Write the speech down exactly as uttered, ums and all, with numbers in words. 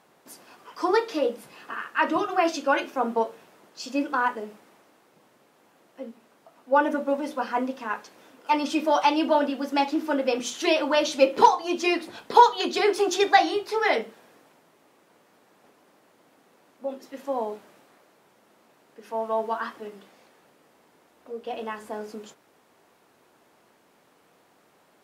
Colour kids. I, I don't know where she got it from, but she didn't like them. And one of her brothers were handicapped. And if she thought anybody was making fun of him, straight away she'd be, pop your jukes, pop your jukes, and she'd lay into him. Once before, before all what happened, we were getting ourselves in trouble.